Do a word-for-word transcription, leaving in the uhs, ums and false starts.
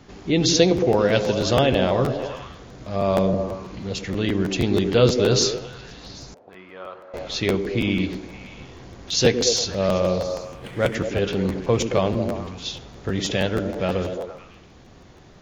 In Singapore at the design hour, uh, Mister Lee routinely does this. The uh, C O P six uh, retrofit and post-con is pretty standard, about a